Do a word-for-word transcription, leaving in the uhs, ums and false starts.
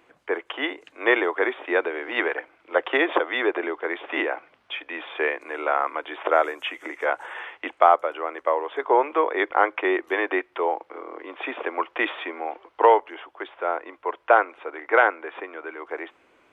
per chi nell'Eucaristia deve vivere. La Chiesa vive dell'Eucaristia, ci disse nella magistrale enciclica il Papa Giovanni Paolo secondo, e anche Benedetto eh, insiste moltissimo proprio su questa importanza del grande segno dell'Eucaristia